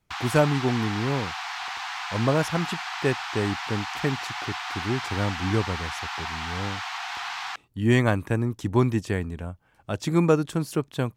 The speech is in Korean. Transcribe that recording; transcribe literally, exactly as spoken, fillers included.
구삼이공님이요. 엄마가 삼십 대 때 입던 트렌치코트를 제가 물려받았었거든요. 유행 안 타는 기본 디자인이라 아, 지금 봐도 촌스럽지 않고